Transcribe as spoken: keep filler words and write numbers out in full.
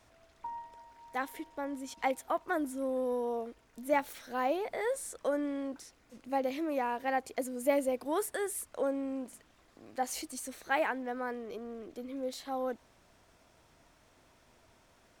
Da fühlt man sich, als ob man so sehr frei ist und weil der Himmel ja relativ, also sehr, sehr groß ist und das fühlt sich so frei an, wenn man in den Himmel schaut.